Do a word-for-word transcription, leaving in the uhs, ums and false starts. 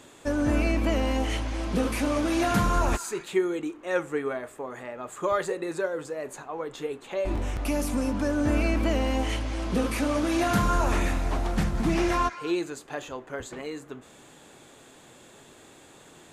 Look who we are. Security everywhere for him. Of course he deserves it. Our J K. Guess we believe it. Look who we are. We are. He is a special person. He is the